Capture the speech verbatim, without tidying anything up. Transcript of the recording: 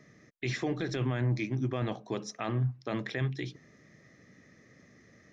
Ich funkelte meinen Gegenüber noch kurz an, dann klemmte ich